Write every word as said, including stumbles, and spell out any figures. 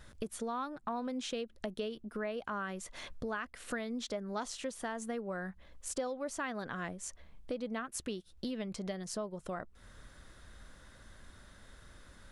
its long, almond-shaped, agate gray eyes, black-fringed and lustrous as they were, still were silent eyes. They did not speak, even to Dennis Oglethorpe.